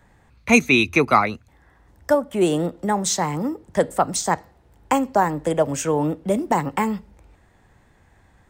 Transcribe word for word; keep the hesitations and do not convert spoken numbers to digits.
Thay vì kêu gọi câu chuyện nông sản, thực phẩm sạch, an toàn từ đồng ruộng đến bàn ăn,